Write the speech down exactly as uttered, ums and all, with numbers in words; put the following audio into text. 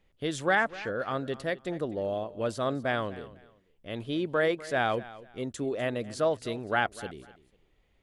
His rapture on detecting the law was unbounded, and he breaks out into an exulting rhapsody.